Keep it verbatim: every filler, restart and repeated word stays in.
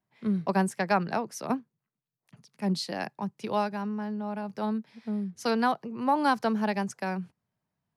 Mm. Och ganska gamla också. Kanske åttio år gammal, några av dem. Mm. Så no- många av dem här är ganska